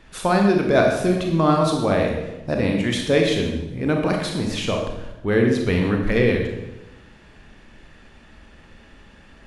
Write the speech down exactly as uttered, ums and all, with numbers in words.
Find it about thirty miles away at Andrew Station in a blacksmith shop where it is being repaired.